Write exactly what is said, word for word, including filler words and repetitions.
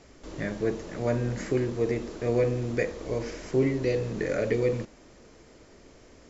ya pot one full potato uh one bag of full then the other one